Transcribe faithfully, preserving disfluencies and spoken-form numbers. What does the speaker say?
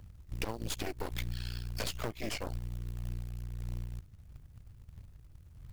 Domesday Book as Coquito.